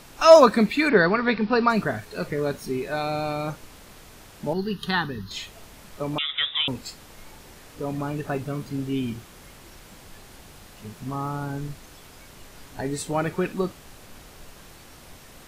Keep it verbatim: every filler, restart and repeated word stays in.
Oh, a computer! I wonder if I can play Minecraft. Okay, let's see. Uh, moldy cabbage. Don't mind. Don't mind if I don't indeed. Okay, come on. I just want to quit look.